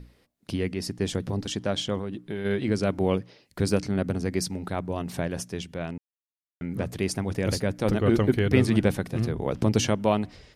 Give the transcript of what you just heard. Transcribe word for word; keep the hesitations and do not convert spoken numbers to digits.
kiegészítéssel vagy pontosítással, hogy ö, igazából közvetlenül ebben az egész munkában, fejlesztésben vett részt, nem volt érdekelt, hanem ő, ő pénzügyi befektető mm. volt. Pontosabban